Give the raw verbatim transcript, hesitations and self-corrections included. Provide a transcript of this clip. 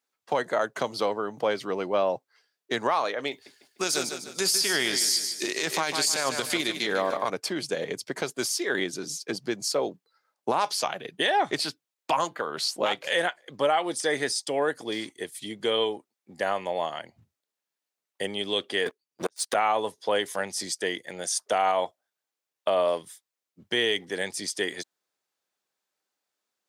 point guard comes over and plays really well in Raleigh. I mean, listen, listen this series, if I just sound defeated here on, on a Tuesday, it's because this series is, has been so lopsided. Yeah. It's just bonkers. Like, and I, but I would say historically, if you go down the line and you look at the style of play for N C State and the style of big that N C State has